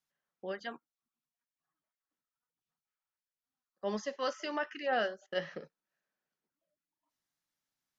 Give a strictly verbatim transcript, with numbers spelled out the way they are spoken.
Hoje é como se fosse uma criança.